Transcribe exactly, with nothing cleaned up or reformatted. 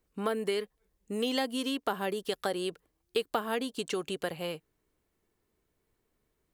مندر نیلاگیری پہاڑی کے قریب ایک پہاڑی کی چوٹی پر ہے۔